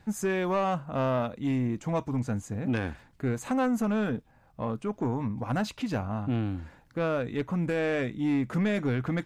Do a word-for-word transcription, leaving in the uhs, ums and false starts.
세와 아, 이 종합부동산세 네. 그 상한선을 어, 조금 완화시키자. 음. 그러니까 예컨대 이 금액을 금액